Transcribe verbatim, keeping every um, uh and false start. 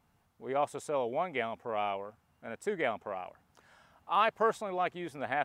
We also sell a one gallon per hour and a two gallon per hour. I personally like using the half